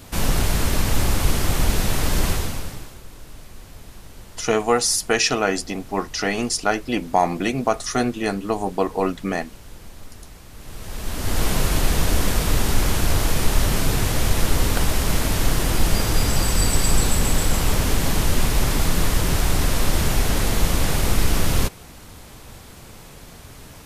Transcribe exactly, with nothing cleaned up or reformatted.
Travers specialized in portraying slightly bumbling but friendly and lovable old men.